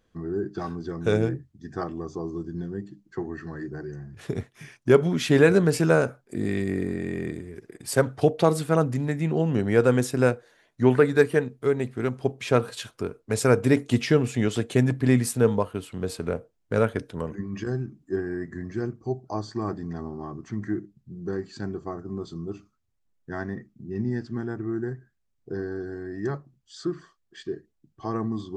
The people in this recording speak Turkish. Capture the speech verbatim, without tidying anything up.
Böyle canlı canlı bir gitarla sazla dinlemek çok hoşuma gider yani. Ya bu şeylerde mesela eee, sen pop tarzı falan dinlediğin olmuyor mu? Ya da mesela yolda giderken örnek veriyorum pop bir şarkı çıktı. Mesela direkt geçiyor musun yoksa kendi playlistine mi bakıyorsun mesela? Merak ettim onu. Güncel e, güncel pop asla dinlemem abi. Çünkü belki sen de farkındasındır. Yani yeni yetmeler böyle e, ya sırf işte paramız